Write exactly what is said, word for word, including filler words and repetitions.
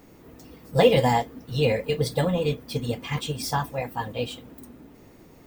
Later that year it was donated to the Apache Software Foundation.